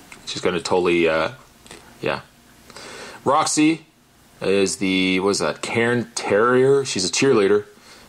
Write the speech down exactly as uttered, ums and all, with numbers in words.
She's going to totally, uh, yeah. Roxy is the, what is that, Cairn Terrier. She's a cheerleader.